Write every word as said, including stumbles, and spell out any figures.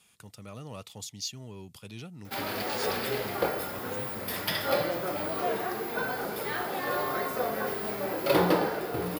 Quentin Merlin dans la transmission auprès des jeunes. Donc, euh,